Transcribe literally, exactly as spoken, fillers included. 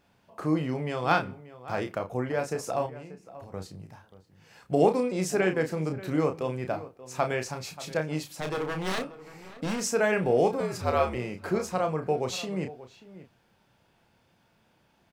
그 유명한 다윗과 골리앗의 싸움이 벌어집니다. 모든 이스라엘 백성들은 두려워 떱니다. 사무엘상 십칠 장 이십사 절을 보면 이스라엘 모든 사람이 그 사람을 보고 심히